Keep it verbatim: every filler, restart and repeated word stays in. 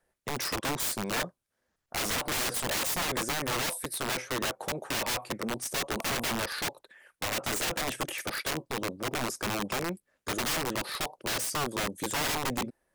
introducen, ne? Also hat man jetzt zum ersten Mal gesehen, wie Ruffy zum Beispiel der Konku-Haki benutzt hat und alle waren ja schockt. Man hat die selber nicht wirklich verstanden, oder worum es genau ging. Da waren wir noch schockt, weißt du, so, wieso haben wir die